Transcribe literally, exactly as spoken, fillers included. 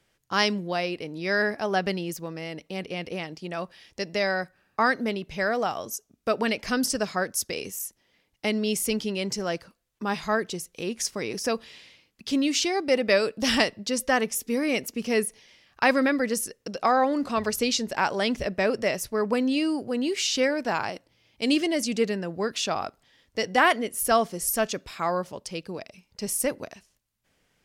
I'm white and you're a Lebanese woman and, and, and, you know, that there aren't many parallels. But when it comes to the heart space and me sinking into like, my heart just aches for you. So can you share a bit about that, just that experience? Because I remember just our own conversations at length about this, where when you, when you share that, and even as you did in the workshop, that that in itself is such a powerful takeaway to sit with.